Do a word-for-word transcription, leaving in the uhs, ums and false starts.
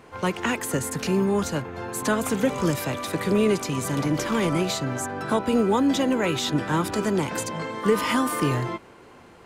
like access to clean water, starts a ripple effect for communities and entire nations, helping one generation after the next live healthier,